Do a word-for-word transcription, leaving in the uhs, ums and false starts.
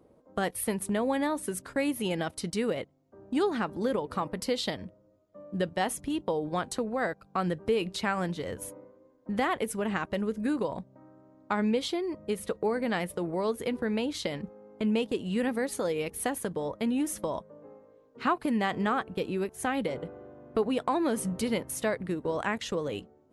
But since no one else is crazy enough to do it, you'll have little competition. The best people want to work on the big challenges. That is what happened with Google. Our mission is to organize the world's information and make it universally accessible and useful. How can that not get you excited? But we almost didn't start Google, actually.